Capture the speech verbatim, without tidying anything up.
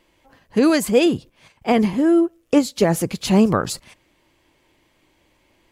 Who is he? And who is Jessica Chambers?